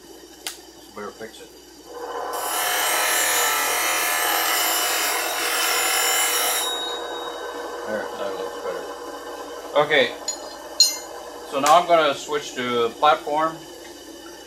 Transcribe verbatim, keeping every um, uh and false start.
Better fix it. There, that looks better. Okay, so now I'm going to switch to platform.